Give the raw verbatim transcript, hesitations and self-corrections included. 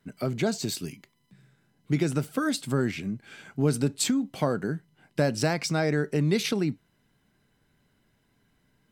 of Justice League. Because the first version was the two-parter that Zack Snyder initially